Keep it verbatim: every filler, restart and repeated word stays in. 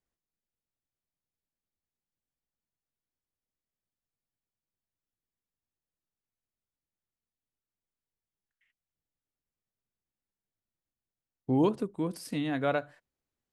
Curto, curto sim. Agora,